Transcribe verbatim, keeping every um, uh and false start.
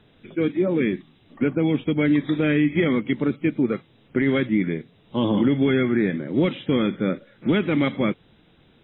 все делает для того, чтобы они сюда и девок, и проституток приводили ага. в любое время. Вот что это. В этом опасно.